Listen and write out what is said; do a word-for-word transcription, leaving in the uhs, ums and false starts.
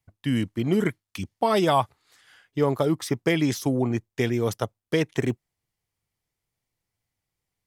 tyyppi Nyrkkipaja, jonka yksi pelisuunnittelijoista Petri